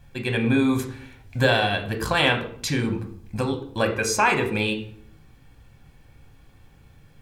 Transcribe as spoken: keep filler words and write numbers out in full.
They're gonna move the the clamp to the like the side of me